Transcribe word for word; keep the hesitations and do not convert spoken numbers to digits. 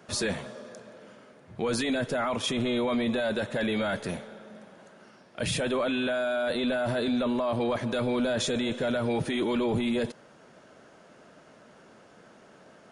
نفسه وزنة عرشه ومداد كلماته. أشهد أن لا إله إلا الله وحده لا شريك له في ألوهيته